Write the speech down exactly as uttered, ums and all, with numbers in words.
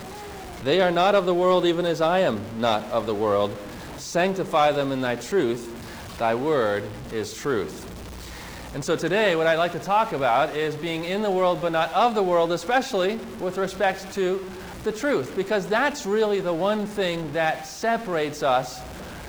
They are not of the world, even as I am not of the world. Sanctify them in thy truth. Thy word is truth. And so today, what I'd like to talk about is being in the world but not of the world, especially with respect to the truth, because that's really the one thing that separates us